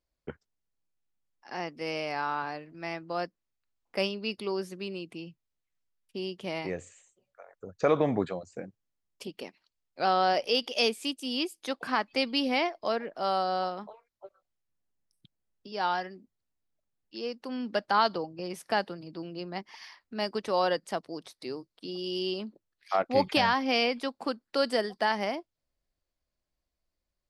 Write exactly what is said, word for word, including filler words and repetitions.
अरे यार मैं बहुत कहीं भी क्लोज भी नहीं थी। ठीक है। यस। तो चलो तुम पूछो मुझसे। ठीक है। अ, एक ऐसी चीज जो खाते भी है और आ, यार ये तुम बता दोगे, इसका तो नहीं दूंगी मैं। मैं कुछ और अच्छा पूछती हूँ कि हाँ वो ठीक है। क्या है जो खुद तो जलता है